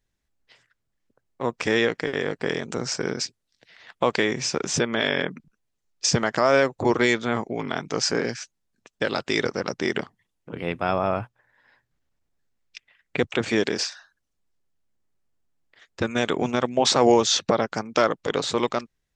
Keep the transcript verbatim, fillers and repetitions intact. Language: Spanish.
Ok, ok, ok. Entonces, ok, se, se me, se me acaba de ocurrir una, entonces te la tiro, te la tiro. Ok, va, va, va. ¿Qué prefieres? ¿Tener una hermosa voz para cantar, pero solo cantar